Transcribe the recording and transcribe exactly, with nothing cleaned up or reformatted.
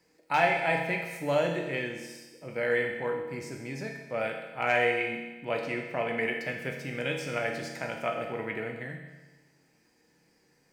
I, I think Flood is a very important piece of music, but I, like you, probably made it ten, fifteen minutes, and I just kind of thought, like, what are we doing here?